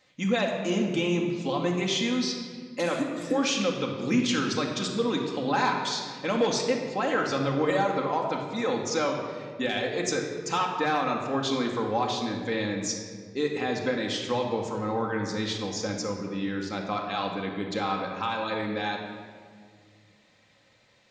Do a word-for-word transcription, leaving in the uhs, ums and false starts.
You had in-game plumbing issues, and a portion of the bleachers like just literally collapsed and almost hit players on their way out of the off the field. So yeah, it's a top down, unfortunately, for Washington fans. It has been a struggle from an organizational sense over the years, and I thought Al did a good job at highlighting that.